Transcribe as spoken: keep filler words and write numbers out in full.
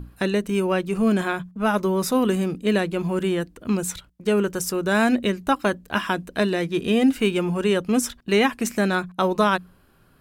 التي يواجهونها بعد وصولهم إلى جمهورية مصر. جولة السودان التقت أحد اللاجئين في جمهورية مصر ليعكس لنا أوضاع